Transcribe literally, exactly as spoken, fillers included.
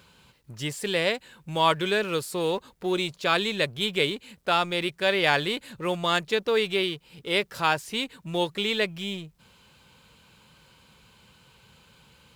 जिसलै माड्यूलर रसोऽ पूरी चाल्ली लग्गी गेई तां मेरी घरैआह्‌ली रोमांचत होई गेई। एह् खासी मोकली लग्गी!